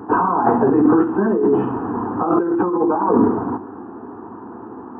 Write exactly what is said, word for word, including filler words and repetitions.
pie as a percentage of their total value.